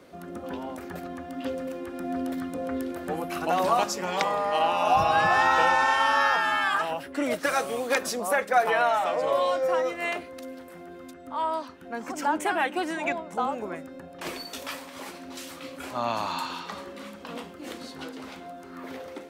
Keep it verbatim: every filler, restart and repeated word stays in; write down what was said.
어. 어, 다 나와? 어, 다 같이 가요? 아. 아. 그리고 이따가 누군가 짐 쌀 거 아니야? 어, 잔인해. 아, 난 그 정체 밝혀지는 게 더 궁금해. 아.